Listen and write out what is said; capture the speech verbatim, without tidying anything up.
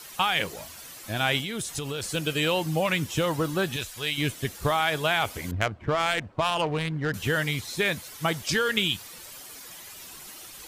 Iowa. And I used to listen to the old morning show religiously, used to cry laughing, have tried following your journey since. My journey.